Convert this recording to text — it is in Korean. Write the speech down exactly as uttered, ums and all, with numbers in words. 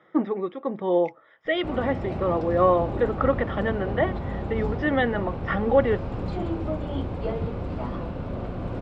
정도 쪼끔 더 세이브를 할 수 있더라고요. 그래서 그렇게 다녔는데 근데 요즘에는 막 장거리를 출입문이 열립니다.